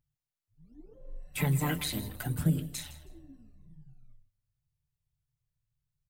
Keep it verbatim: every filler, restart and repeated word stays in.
Transaction complete.